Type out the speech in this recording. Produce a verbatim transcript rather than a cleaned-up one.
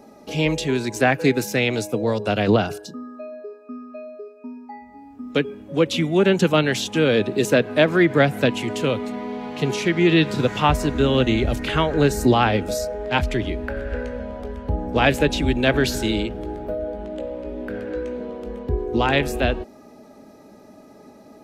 came to is exactly the same as the world that I left. But what you wouldn't have understood is that every breath that you took contributed to the possibility of countless lives after you. Lives that you would never see. Lives that